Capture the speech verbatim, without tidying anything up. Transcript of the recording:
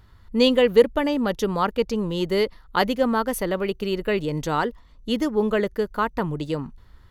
நீங்கள் விற்பனை மற்றும் மார்க்கெட்டிங் மீது அதிகமாக செலவழிக்கிறீர்கள் என்றால் இது உங்களுக்கு காட்ட முடியும்.